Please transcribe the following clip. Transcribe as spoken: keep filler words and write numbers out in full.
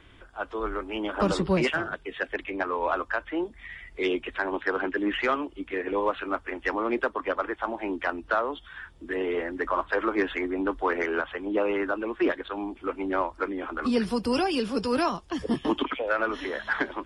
a todos los niños de Andalucía a que se acerquen a, lo, a los castings eh, que están anunciados en televisión y que desde luego va a ser una experiencia muy bonita porque aparte estamos encantados de, de conocerlos y de seguir viendo pues la semilla de, de Andalucía, que son los niños los niños andaluces. ¿Y el futuro? ¿Y el futuro? El futuro de Andalucía.